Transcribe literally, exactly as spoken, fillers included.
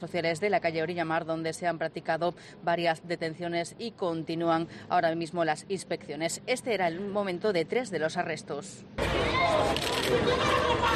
sociales de la calle Orilla Mar, donde se han practicado varias detenciones y continúan ahora mismo las inspecciones. Este era el momento de tres de los arrestos.